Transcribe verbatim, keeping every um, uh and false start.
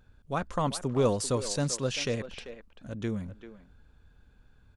Why prompts the will so senseless shaped a doing?